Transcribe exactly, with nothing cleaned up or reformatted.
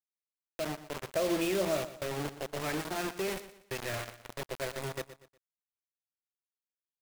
Porque Estados Unidos, unos pocos años antes de la época de la